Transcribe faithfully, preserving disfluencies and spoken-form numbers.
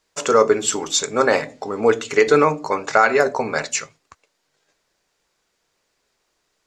software open source non è, come molti credono, contraria al commercio.